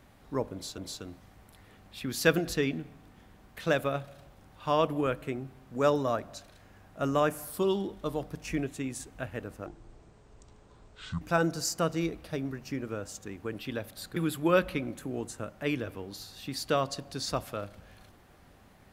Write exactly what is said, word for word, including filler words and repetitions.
Robinson. She was seventeen, clever, hard-working, well-liked, a life full of opportunities ahead of her. She planned to study at Cambridge University when she left school. She was working towards her A-levels. She started to suffer